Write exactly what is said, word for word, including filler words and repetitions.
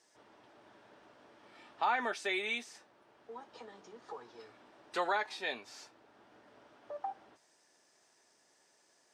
Hi, Mercedes. What can I do for you? Directions.